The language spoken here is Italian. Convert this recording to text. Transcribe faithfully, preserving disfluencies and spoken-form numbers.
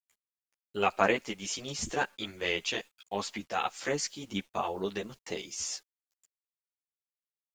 La parete di sinistra, invece, ospita affreschi di Paolo De Matteis.